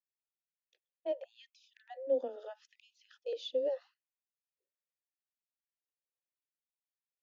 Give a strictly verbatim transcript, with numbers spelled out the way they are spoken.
Ad iyi-ṭṭfen ma nnuɣeɣ ɣef tmaziɣt yecbeḥ.